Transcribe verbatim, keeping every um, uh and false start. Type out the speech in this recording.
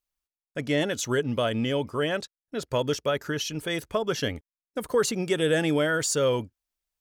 Again, it's written by Neil Grant and is published by Christian Faith Publishing. Of course, you can get it anywhere, so